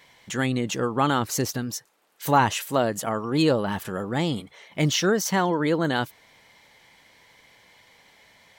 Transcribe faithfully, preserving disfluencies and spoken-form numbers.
drainage or runoff systems. Flash floods are real after a rain, and sure as hell real enough